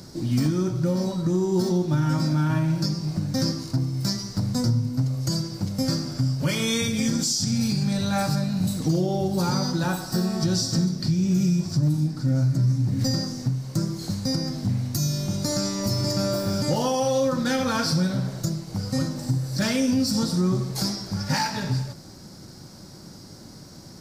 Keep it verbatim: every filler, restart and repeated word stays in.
You don't know my mind. When you see me laughing, oh, I'm laughing just to keep from crying. Oh, remember last winter when things was rough. Had to